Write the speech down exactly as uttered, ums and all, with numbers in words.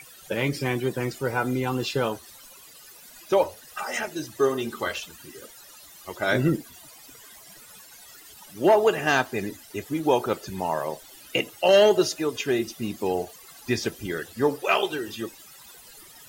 Thanks, Andrew. Thanks for having me on the show. So I have this burning question for you. Okay. Mm-hmm. What would happen if we woke up tomorrow and all the skilled trades people disappeared? Your welders, your